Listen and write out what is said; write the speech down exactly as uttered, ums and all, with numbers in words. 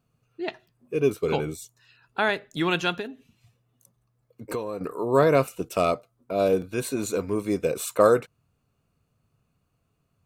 Yeah. It is what cool. it is. All right. You want to jump in? Going right off the top, uh, this is a movie that scarred